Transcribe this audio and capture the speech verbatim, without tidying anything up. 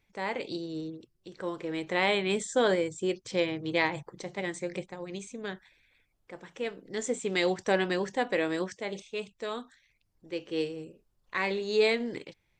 estar y, y como que me traen eso de decir, che, mirá, escucha esta canción que está buenísima. Capaz que, no sé si me gusta o no me gusta, pero me gusta el gesto de que alguien